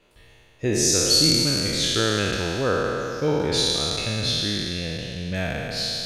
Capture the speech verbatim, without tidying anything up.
His subsequent experimental work focused on chemistry and pneumatics.